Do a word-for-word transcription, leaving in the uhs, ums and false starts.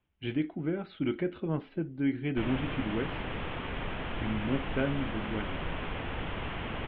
J'ai découvert sous le quatre-vingt-sept degrés de longitude ouest une montagne de voisins.